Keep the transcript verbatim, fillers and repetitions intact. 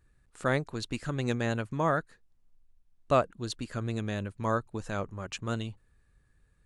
Frank was becoming a man of mark, but was becoming a man of mark without much money.